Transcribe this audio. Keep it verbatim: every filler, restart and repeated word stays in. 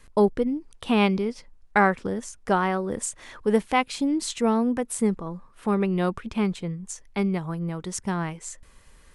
Open, candid, artless, guileless, with affection strong but simple, forming no pretensions, and knowing no disguise.